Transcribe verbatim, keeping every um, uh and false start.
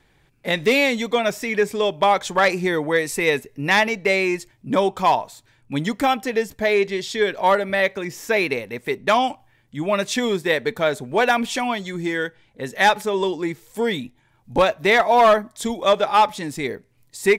And then you're going to see this little box right here where it says ninety days, no cost. When you come to this page, it should automatically say that. If it don't, you want to choose that, because what I'm showing you here is absolutely free. But there are two other options here. six